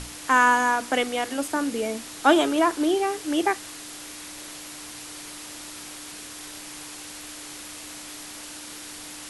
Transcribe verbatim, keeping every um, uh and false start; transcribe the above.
a premiarlos también. Oye, mira, mira, mira.